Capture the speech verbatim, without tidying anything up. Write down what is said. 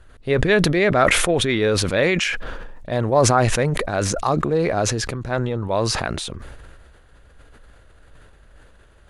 He appeared to be about forty years of age, and was, I think, as ugly as his companion was handsome.